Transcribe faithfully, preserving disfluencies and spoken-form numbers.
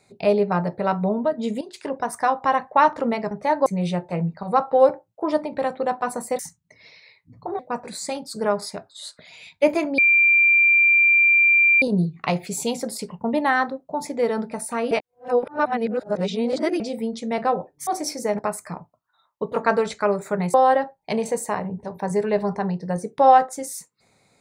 é elevada pela bomba de vinte quilopascal para quatro megapascal até agora, energia térmica ao vapor, cuja temperatura passa a ser como quatrocentos graus Celsius. Determine a eficiência do ciclo combinado, considerando que a saída é uma manipulação de energia de vinte megawatts. Vocês fizeram Pascal. O trocador de calor fornece fora, é necessário então fazer o levantamento das hipóteses,